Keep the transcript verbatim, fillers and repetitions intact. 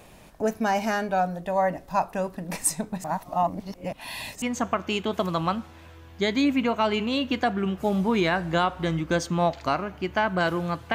with my hand on the door and it popped open because it was on. Mungkin seperti itu teman-teman. Jadi video kali ini kita belum combo ya, Gulp dan juga Smoker. Kita baru ngetes